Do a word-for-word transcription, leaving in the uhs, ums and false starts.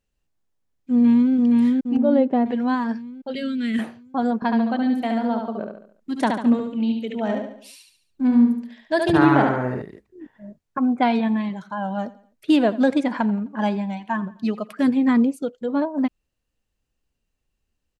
อืมอืมันก็เลยกมลายเป็นว่าเขาเรียกว่าไงอะความสัมพันธ์มันก็แน่นแฟนแล้วเราก็แบบรู้จักคนนู้นคนนี้ไปด้วยอืมแล้วทีใช่ นี้แบบทำใจยังไงล่ะคะแบบว่าพี่แบบเลือกที่จะทำอะไรยังไงบ้างแบบอยู่กับเพื่อนให้นานที่สุดหรือว่าอะไร